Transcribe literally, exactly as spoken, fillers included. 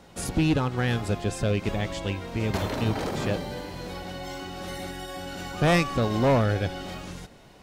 speed on Ramza just so he could actually be able to nuke shit. Thank the Lord.